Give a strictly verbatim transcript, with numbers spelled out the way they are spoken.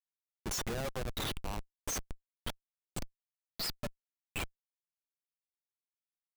bisher war das Schwarz